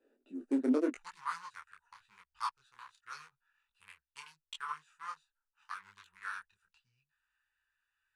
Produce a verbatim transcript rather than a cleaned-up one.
Do you think another twenty miles after crossing the Pampas in Australia, you have any calories for us, hardened as we are to fatigue?